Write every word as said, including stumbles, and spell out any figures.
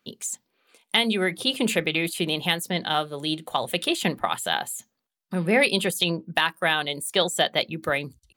techniques. And you were a key contributor to the enhancement of the lead qualification process. A very interesting background and skill set that you bring.